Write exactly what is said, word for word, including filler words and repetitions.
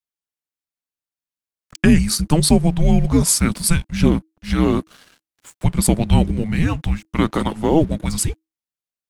É isso, então Salvador é o lugar certo. Você já, já foi pra Salvador em algum momento? Pra carnaval, alguma coisa assim?